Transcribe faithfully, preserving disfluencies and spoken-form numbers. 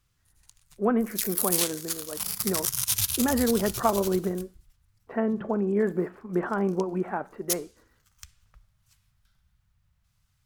one interesting point would have been is like, you know, imagine we had probably been ten, twenty years bef- behind what we have today.